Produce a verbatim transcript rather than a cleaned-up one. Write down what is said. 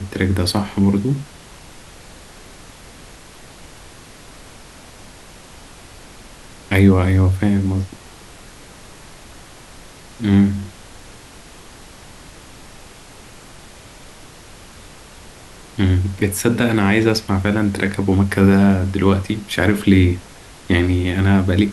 التراك ده صح برضو. ايوه ايوه فاهم قصدي. امم. امم تصدق انا عايز اسمع فعلا تراك ابو مكة ده دلوقتي، مش عارف ليه. يعني انا بقالي